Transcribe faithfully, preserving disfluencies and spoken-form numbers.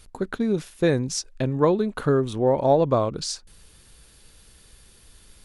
Quickly the fins and rolling curves were all about us.